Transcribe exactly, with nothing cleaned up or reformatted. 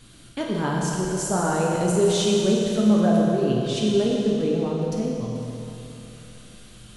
At last, with a sigh, as if she waked from a reverie, she laid the ring on the table.